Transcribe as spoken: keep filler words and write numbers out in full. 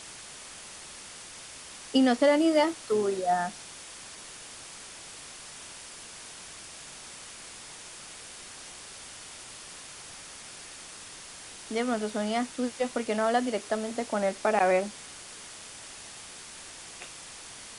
Y no serán ideas tuyas. De pronto son ideas tuyas porque no hablas directamente con él para ver.